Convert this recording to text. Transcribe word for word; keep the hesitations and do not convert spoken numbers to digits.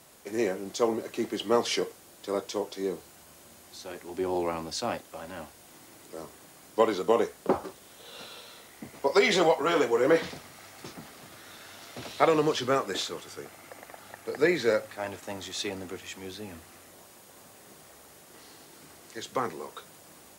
in here and told me to keep his mouth shut till I'd talk to you. So it will be all around the site by now? Well, body's a body. But these are what really worry me. I don't know much about this sort of thing, but these are... The kind of things you see in the British Museum. It's bad luck.